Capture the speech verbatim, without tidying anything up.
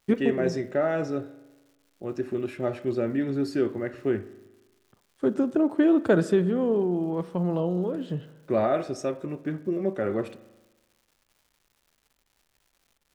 Fiquei mais em casa. Ontem fui no churrasco com os amigos e o seu, como é que foi? Foi tudo tranquilo, cara. Você viu a Fórmula Um hoje? Claro, você sabe que eu não perco uma, cara. Eu gosto